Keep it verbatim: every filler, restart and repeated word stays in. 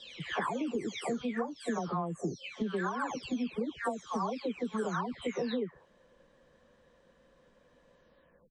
Für einige ist Enthusiasmus draußen. Die solare Aktivität bleibt voraussichtlich wieder halbwegs erhöht.